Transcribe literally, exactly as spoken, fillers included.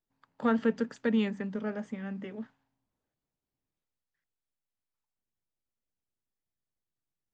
¿Cuál fue tu experiencia en tu relación antigua?